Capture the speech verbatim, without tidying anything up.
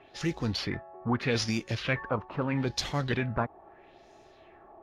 frequency, which has the effect of killing the targeted bacteria.